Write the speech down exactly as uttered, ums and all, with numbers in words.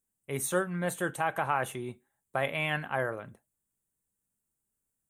A Certain Mister Takahashi by Anne Ireland